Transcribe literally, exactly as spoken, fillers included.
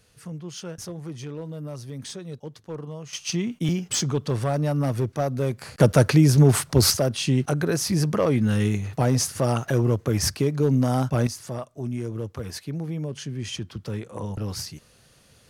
Fundusze są wydzielone na zwiększenie odporności i przygotowania na wypadek kataklizmów w postaci agresji zbrojnej państwa europejskiego na państwa Unii Europejskiej. Mówimy oczywiście tutaj o Rosji.